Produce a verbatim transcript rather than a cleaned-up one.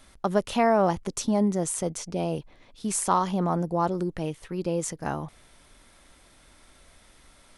A vaquero at the tienda said today he saw him on the Guadalupe three days ago.